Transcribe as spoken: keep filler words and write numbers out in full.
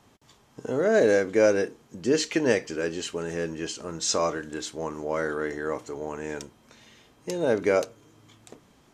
Alright, I've got it disconnected. I just went ahead and just unsoldered this one wire right here off the one end. And I've got